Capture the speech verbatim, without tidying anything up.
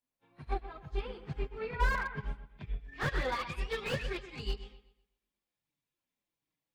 Help change before your eyes. Come relax in the Reach Retreat.